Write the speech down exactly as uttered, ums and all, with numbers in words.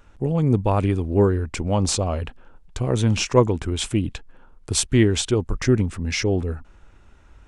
Rolling the body of the warrior to one side, Tarzan struggled to his feet, the spear still protruding from his shoulder.